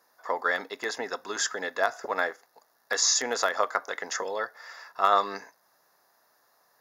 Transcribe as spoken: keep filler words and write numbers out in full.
program, it gives me the blue screen of death when I've, as soon as I hook up the controller. Um,